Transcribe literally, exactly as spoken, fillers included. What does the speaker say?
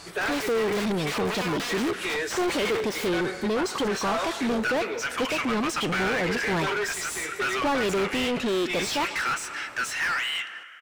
Theo tour năm hai nghìn không trăm mười chín không thể được thực hiện nếu không có các liên kết với các nhóm khủng bố ở nước ngoài. Qua ngày đầu tiên thì cảnh sát